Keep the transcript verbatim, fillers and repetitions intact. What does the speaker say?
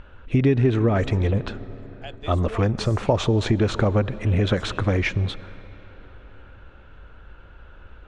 He did his writing in it, and the flints and fossils he discovered in his excavations